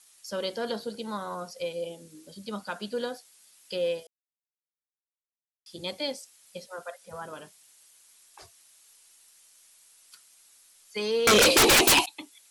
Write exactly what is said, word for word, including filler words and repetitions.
sobre todo los últimos, eh, los últimos capítulos, que jinetes, eso me pareció bárbaro. Sí.